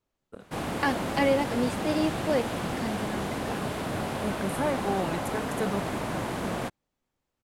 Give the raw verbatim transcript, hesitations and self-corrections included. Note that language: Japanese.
あ、あれなんかミステリーっぽい感じなんですか？なんか最後めちゃくちゃド